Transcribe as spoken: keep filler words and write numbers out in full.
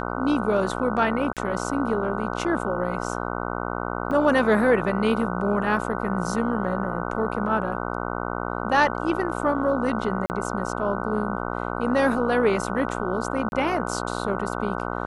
Negroes were by nature a singularly cheerful race. No one ever heard of a native-born African Zimmerman or Torquemada. That even from religion they dismissed all gloom. In their hilarious rituals they danced, so to speak,